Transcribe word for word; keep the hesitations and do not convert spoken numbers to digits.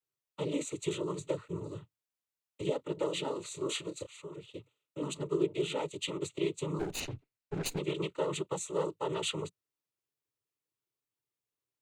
Алиса тяжело вздохнула. Я продолжала вслушиваться в шорохи. Нужно было бежать, и чем быстрее, тем лучше. Муж наверняка уже послал по нашему